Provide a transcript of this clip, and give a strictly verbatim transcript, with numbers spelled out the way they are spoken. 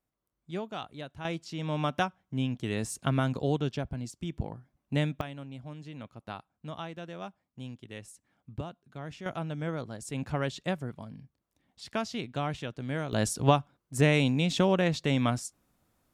ヨガやタイチもまた人気です。among older Japanese people。年配の日本人の方の間では人気です。But Garcia and Mirrorless encourage everyone。しかし、Garcia と Mirrorless は全員に奨励しています。